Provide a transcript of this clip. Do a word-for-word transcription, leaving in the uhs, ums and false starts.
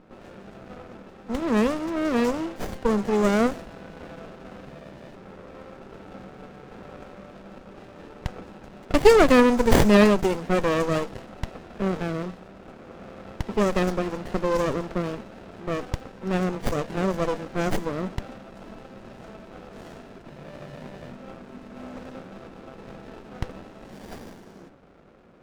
Alright, alright. Going pretty well. I feel like I remember the scenario being harder, like, I don't know. I feel like I remember even trouble with it at one point, but now I'm just like, how is that even possible?